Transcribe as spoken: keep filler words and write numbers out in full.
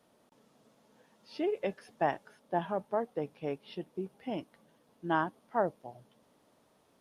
She expects that her birthday cake should be pink, not purple.